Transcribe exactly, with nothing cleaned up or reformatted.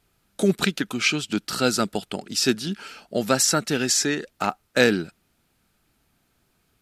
compris quelque chose de très important. Il s'est dit, on va s'intéresser à elle.